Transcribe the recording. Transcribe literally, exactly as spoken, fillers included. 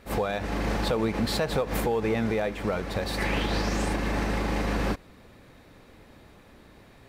software so we can set up for the N V H road test.